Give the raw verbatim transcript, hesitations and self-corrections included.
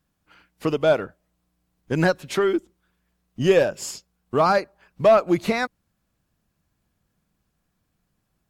for the better. Isn't that the truth? Yes, right? But we can't